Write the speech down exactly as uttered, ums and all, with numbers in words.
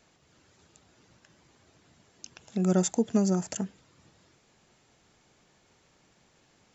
гороскоп на завтра